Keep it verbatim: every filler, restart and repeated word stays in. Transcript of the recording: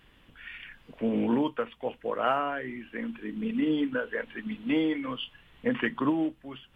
com lutas corporais entre meninas, entre meninos, entre grupos.